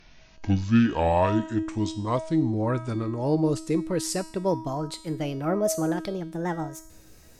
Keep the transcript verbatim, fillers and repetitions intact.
To the eye, it was nothing more than an almost imperceptible bulge in the enormous monotony of the levels.